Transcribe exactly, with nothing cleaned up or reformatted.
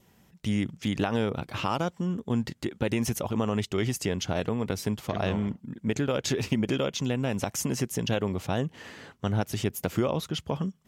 die wie lange haderten und die, bei denen es jetzt auch immer noch nicht durch ist, die Entscheidung. Und das sind vor genau. allem mitteldeutsche, die mitteldeutschen Länder. In Sachsen ist jetzt die Entscheidung gefallen. Man hat sich jetzt dafür ausgesprochen.